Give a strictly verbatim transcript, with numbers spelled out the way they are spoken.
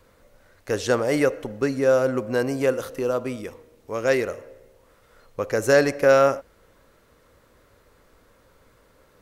كالجمعية الطبية اللبنانية الاغترابية وغيرها، وكذلك